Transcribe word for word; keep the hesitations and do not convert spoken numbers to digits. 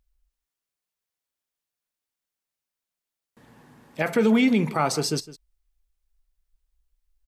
After the weaving process is